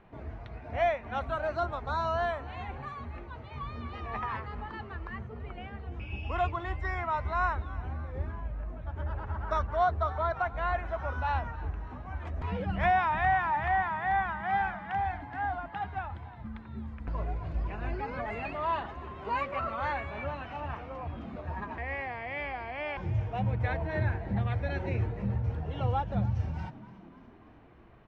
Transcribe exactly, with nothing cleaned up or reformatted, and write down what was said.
¡Eh! ¡No sorres al mamado, eh! ¡Puro culichi, Matlán! Tocó, tocó destacar y soportar. ¡Ea, ea, ea, ea, ea, ea, ea, batalla! Ya no hay carnavaleando, va. No hay carnaval, saluda a la cámara. ¡Ea, ea, ea! Va, muchachos, la maten así. Y los vatos.